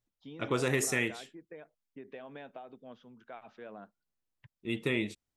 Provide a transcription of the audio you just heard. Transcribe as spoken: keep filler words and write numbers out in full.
quinze A coisa anos pra cá recente. que tem, que tem aumentado o consumo de café lá. Entende?